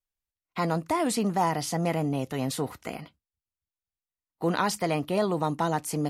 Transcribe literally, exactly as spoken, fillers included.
Hän on täysin väärässä merenneitojen suhteen. Kun astelen kelluvan palatsimme